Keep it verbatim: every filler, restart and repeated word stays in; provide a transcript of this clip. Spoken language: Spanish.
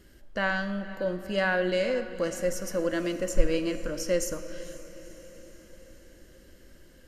tan confiable, pues eso seguramente se ve en el proceso.